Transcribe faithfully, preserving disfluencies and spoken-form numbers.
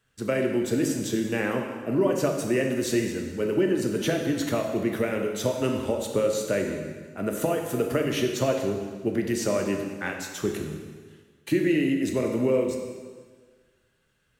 It's available to listen to now and right up to the end of the season, when the winners of the Champions Cup will be crowned at Tottenham Hotspur Stadium, and the fight for the Premiership title will be decided at Twickenham. Q B E is one of the world's